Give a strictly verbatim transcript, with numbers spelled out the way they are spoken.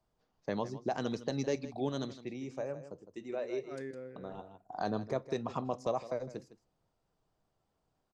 فاهم قصدي؟ لا انا مستني ده يجيب جون انا مشتريه، فاهم؟ فتبتدي بقى ايه، ايوه ايوه ايوه. انا انا مكابتن محمد صلاح، فاهم؟ في